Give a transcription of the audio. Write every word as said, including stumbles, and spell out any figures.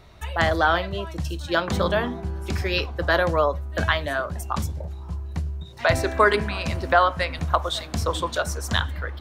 by allowing me to teach young children to create the better world that I know is possible. By supporting me in developing and publishing social justice math curriculum.